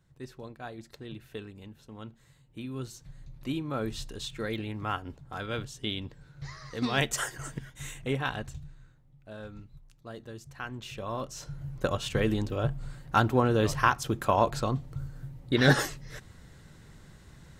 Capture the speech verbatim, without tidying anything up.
This one guy who's clearly filling in for someone. He was the most Australian man I've ever seen in my entire life. He had um, like those tan shorts that Australians wear, and one of those hats with corks on. You know.